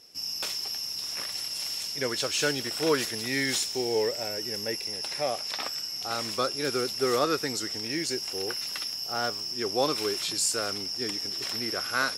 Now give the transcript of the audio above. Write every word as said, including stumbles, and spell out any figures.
you know, which I've shown you before, you can use for uh, you know, making a cut. Um, but you know, there, there are other things we can use it for. Uh, you know, one of which is um, you know, you can, if you need a hat,